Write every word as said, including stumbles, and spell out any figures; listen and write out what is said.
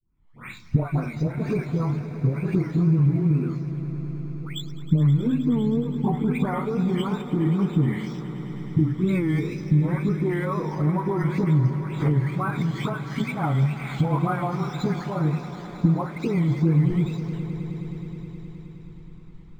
Atenção, proteção, proteção de números. Momento um complicado de nós crianças. Porque, não é porque eu, é uma coisa é fácil de classificar, só vai lá no que vocês podem. Uma tênis,